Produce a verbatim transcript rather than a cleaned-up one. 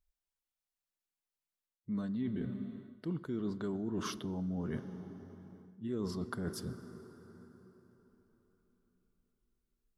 На небе только и разговоров, что о море и о закате.